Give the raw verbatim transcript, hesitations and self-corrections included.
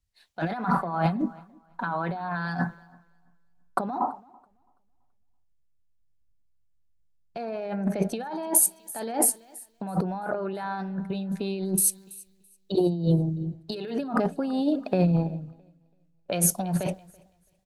Cuando era más joven, ahora, ¿cómo? Em, festivales, tal vez, como Tomorrowland, Greenfields. Y, y el último que fui eh, es un festival.